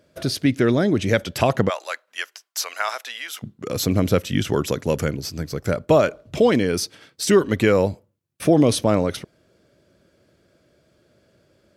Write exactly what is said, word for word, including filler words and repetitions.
to speak their language. You have to talk about, like, you have to somehow have to use, uh, sometimes have to use words like love handles and things like that. But point is, Stuart McGill, foremost spinal expert.